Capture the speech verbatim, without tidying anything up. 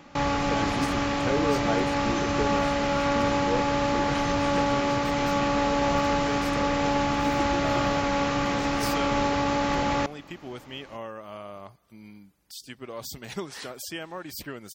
With me are uh, stupid awesome analyst John. See, I'm already screwing this